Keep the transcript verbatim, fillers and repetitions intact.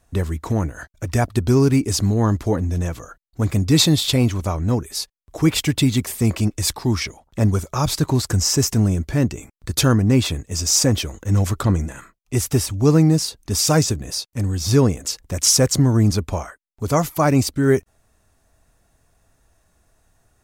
at every corner, adaptability is more important than ever. When conditions change without notice, quick strategic thinking is crucial. And with obstacles consistently impending, determination is essential in overcoming them. It's this willingness, decisiveness, and resilience that sets Marines apart. With our fighting spirit,